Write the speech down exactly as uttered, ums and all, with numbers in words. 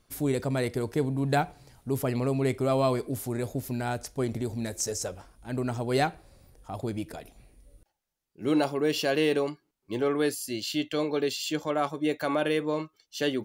fuire kama lekero kebududa lufanyuma lw'omulekero wawe ufurire khufuna point kumi na saba ando nahaboya hakhwebikali lunahu lwesha lero nilo lwesi shitongole shikholakho bye kamarebo sha